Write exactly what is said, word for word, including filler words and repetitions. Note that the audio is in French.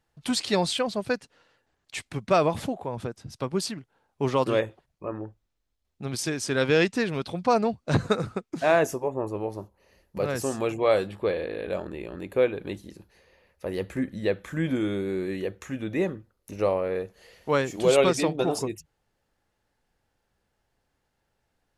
Tout ce qui est en science, en fait, tu peux pas avoir faux, quoi, en fait. C'est pas possible aujourd'hui. Ouais, vraiment. Non, mais c'est c'est la vérité, je me trompe pas, non? Ah, cent pour cent, cent pour cent. Bah, de toute Ouais, façon, c'est- moi je vois, du coup, ouais, là on est en école, mec, ils- enfin, il y a plus, il y a plus de, il y a plus de D M. Genre, euh, ouais, tu- ou tout se alors les passe en D M maintenant, cours, quoi. c'est